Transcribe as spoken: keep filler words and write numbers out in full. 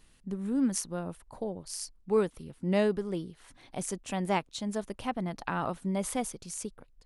The rumors were, of course, worthy of no belief, as the transactions of the cabinet are of necessity secret.